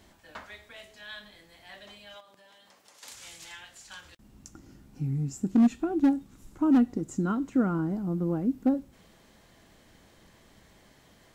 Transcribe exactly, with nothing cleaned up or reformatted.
the brick red done and the ebony all done, and now it's time to... Here's the finished project. Product. It's not dry all the way, but